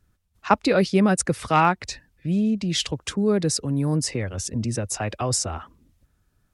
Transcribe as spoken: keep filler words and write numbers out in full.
Habt ihr euch jemals gefragt, wie die Struktur des Unionsheeres in dieser Zeit aussah?